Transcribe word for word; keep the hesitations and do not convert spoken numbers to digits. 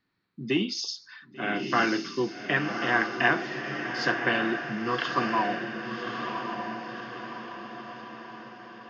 This, euh, par le groupe M R F, s'appelle Notre Monde.